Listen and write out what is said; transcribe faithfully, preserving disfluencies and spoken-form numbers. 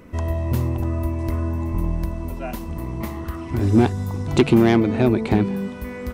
What's that? There's Matt dicking around with the helmet cam.